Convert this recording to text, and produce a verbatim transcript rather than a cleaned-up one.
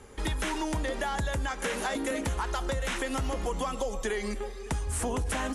Full time